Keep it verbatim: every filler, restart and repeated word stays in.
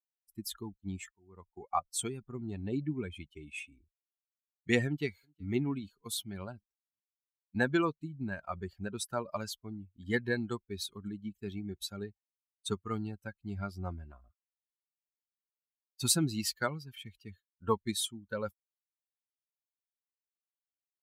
fantastickou knížkou roku a co je pro mě nejdůležitější, během těch minulých osmi let nebylo týdne, abych nedostal alespoň jeden dopis od lidí, kteří mi psali, co pro ně ta kniha znamená. Co jsem získal ze všech těch dopisů, telefonů,